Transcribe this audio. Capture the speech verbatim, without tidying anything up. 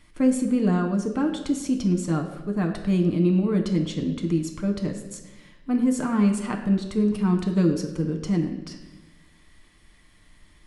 Fray Sibyla was about to seat himself without paying any more attention to these protests, when his eyes happened to encounter those of the lieutenant.